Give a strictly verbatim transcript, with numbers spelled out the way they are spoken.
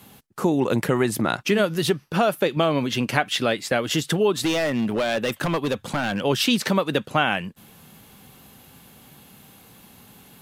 cool and charisma. Do you know, there's a perfect moment which encapsulates that, which is towards the end where they've come up with a plan, or she's come up with a plan.